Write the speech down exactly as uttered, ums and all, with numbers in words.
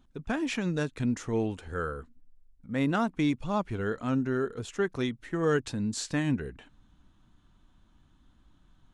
The passion that controlled her may not be popular under a strictly Puritan standard.